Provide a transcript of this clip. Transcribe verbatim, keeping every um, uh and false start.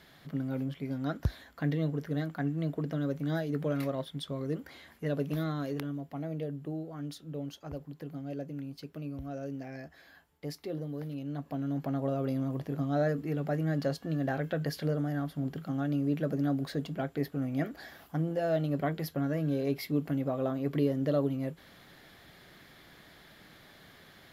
பண்ணுங்க அப்படின்னு சொல்லியிருக்காங்க. கண்டினியூ கொடுத்துக்கிறேன். கண்டினியூ கொடுத்தோன்னே பார்த்தீங்கன்னா இது போல் எனக்கு ஒரு ஆப்ஷன்ஸ் ஆகுது. இதில் பார்த்தீங்கன்னா இதில் நம்ம பண்ண வேண்டிய டூ அண்ட்ஸ் டோன்ட்ஸ் அதை கொடுத்துருக்காங்க. எல்லாத்தையும் நீங்கள் செக் பண்ணிக்கோங்க. அதாவது இந்த டெஸ்ட் எழுதும்போது நீங்கள் என்ன பண்ணணும் பண்ணக்கூடாது அப்படிங்கிற மாதிரி கொடுத்துருக்காங்க. அதாவது இதில் பார்த்தீங்கன்னா ஜஸ்ட் நீங்கள் டேரெக்டாக டெஸ்ட் எழுதுற மாதிரி ஆப்ஷன் கொடுத்துருக்காங்க. நீங்கள் வீட்டில் பார்த்தீங்கன்னா புக்ஸ் வச்சு ப்ராக்டிஸ் பண்ணுவீங்க. அந்த நீங்கள் ப்ராக்டிஸ் பண்ணாதான் இங்கே எக்ஸிக்யூட் பண்ணி பார்க்கலாம் எப்படி எந்த அளவுக்கு நீங்கள்